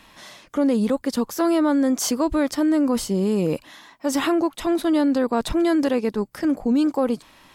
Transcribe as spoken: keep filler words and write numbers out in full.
그런데 이렇게 적성에 맞는 직업을 찾는 것이 사실 한국 청소년들과 청년들에게도 큰 고민거리.